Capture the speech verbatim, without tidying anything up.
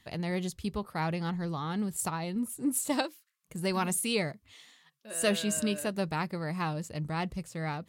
And there are just people crowding on her lawn with signs and stuff because they want to see her. Uh, so she sneaks out the back of her house and Brad picks her up